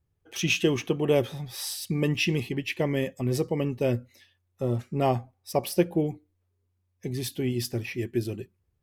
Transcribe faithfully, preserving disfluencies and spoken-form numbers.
Příště už to bude s menšími chybičkami a nezapomeňte, na Substacku existují i starší epizody.